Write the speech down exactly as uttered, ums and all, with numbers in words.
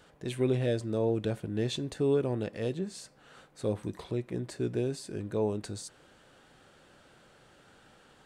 This really has no definition to it on the edges. So if we click into this and go into